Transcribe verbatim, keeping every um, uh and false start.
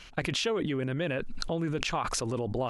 I could show it you in a minute, only the chalk's a little blunt.